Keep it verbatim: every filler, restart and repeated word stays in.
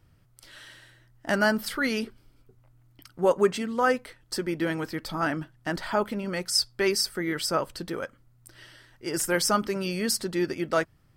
And then three, what would you like to be doing with your time, and how can you make space for yourself to do it? Is there something you used to do that you'd like